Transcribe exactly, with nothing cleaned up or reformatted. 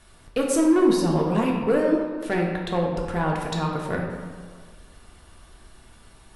"It's a moose, all right, Will," Frank told the proud photographer.